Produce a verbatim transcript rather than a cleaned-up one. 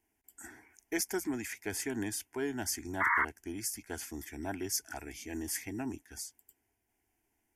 Estas modificaciones pueden asignar características funcionales a regiones genómicas.